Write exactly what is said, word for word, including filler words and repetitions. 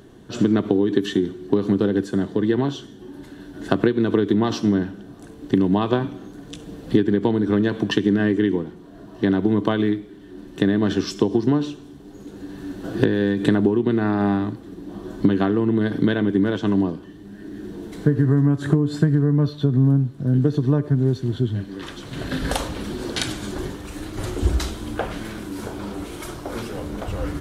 Με την απογοήτευση που έχουμε τώρα για τη στεναχώρια μας, θα πρέπει να προετοιμάσουμε την ομάδα για την επόμενη χρονιά που ξεκινάει γρήγορα. Για να μπούμε πάλι και να είμαστε στους στόχους μας ε, και να μπορούμε να μεγαλώνουμε μέρα με τη μέρα σαν ομάδα. Thank you very much, coach. Thank you very much, gentlemen, and best of luck in the rest of the season.